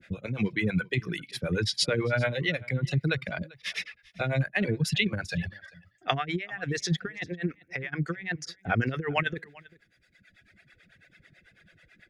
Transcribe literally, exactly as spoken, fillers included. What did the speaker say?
and then we'll be in the big leagues, fellas. So, uh, yeah, go and take a look at it. Uh, anyway, what's the G-Man saying? Oh, uh, yeah, this is Grant. And, hey, I'm Grant. I'm another one of the... One of the